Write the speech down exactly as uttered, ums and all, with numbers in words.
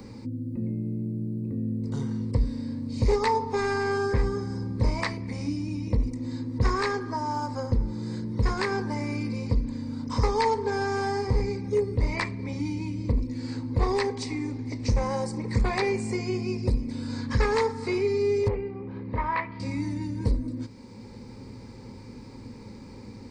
You're my baby, my lover, my lady. All night you make me want you. It drives me crazy. I feel like you.